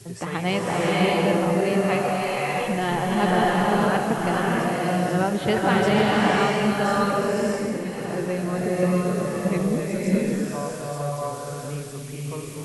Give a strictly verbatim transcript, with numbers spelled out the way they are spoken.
امتحانات اي حاجه احنا انا هبقى عارفه الكلام ده، انا بقى مش هينفع ان انا اقعد زي ما قلت.